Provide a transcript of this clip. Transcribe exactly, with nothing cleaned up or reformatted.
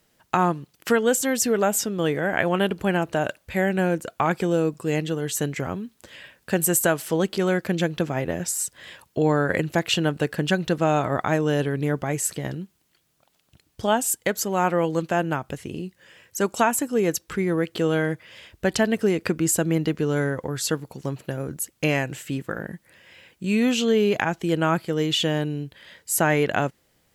Um, for listeners who are less familiar, I wanted to point out that Perinaud's oculoglandular syndrome consists of follicular conjunctivitis, or infection of the conjunctiva or eyelid or nearby skin, plus ipsilateral lymphadenopathy. So classically it's preauricular, but technically it could be submandibular or cervical lymph nodes, and fever. Usually at the inoculation site of